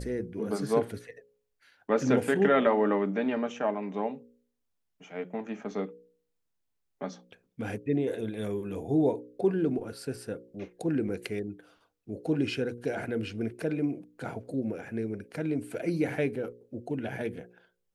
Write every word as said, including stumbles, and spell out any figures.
فساد واساس بالظبط. الفساد. بس الفكرة المفروض لو لو الدنيا ماشية على نظام مش هيكون في فساد مثلا. ما هي الدنيا لو لو هو كل مؤسسة وكل مكان وكل شركة، احنا مش بنتكلم كحكومة، احنا بنتكلم في اي حاجة وكل حاجة.